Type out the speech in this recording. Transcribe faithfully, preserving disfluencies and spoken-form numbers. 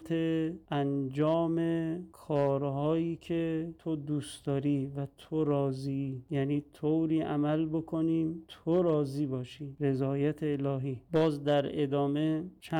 انجام کارهایی که تو دوست داری و تو راضی، یعنی طوری عمل بکنیم تو راضی باشی، رضایت الهی. باز در ادامه چند